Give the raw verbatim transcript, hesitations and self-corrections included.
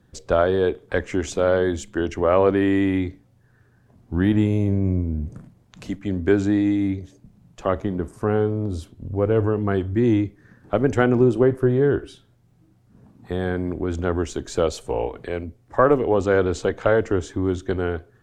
Diet, exercise, spirituality, reading, keeping busy, talking to friends, whatever it might be. I've been trying to lose weight for years and was never successful. And part of it was I had a psychiatrist who was gonna